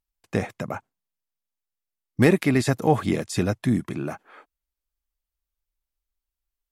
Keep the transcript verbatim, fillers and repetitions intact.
Tehtävä. Merkilliset ohjeet sillä tyypillä.